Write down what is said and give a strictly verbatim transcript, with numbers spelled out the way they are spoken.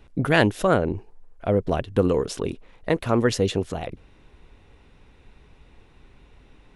"Grand fun," I replied dolorously, and conversation flagged.